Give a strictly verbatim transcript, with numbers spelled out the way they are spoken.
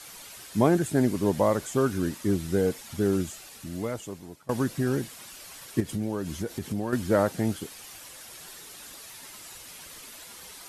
My understanding with robotic surgery is that there's less of a recovery period. It's more exa- it's more exacting. So